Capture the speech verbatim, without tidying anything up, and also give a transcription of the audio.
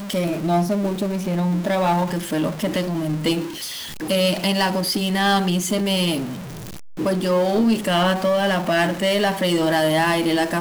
que no hace mucho me hicieron un trabajo que fue lo que te comenté. Eh, en la cocina a mí se me... Pues yo ubicaba toda la parte de la freidora de aire, la